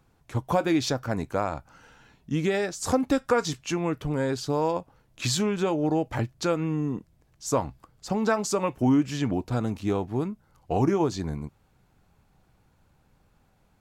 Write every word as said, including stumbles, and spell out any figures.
격화되기 시작하니까 이게 선택과 집중을 통해서 기술적으로 발전성, 성장성을 보여주지 못하는 기업은 어려워지는.